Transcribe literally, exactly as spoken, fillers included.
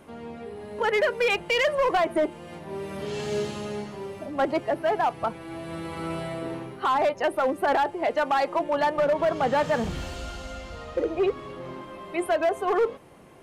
परिणाम मी एकटीनेच भोगायचे. म्हणजे कसं आहे ना आप्पा, हा ह्याच्या संसारात ह्याच्या बायको मुलांबरोबर मजा करणार, मी मी सगळं सोडून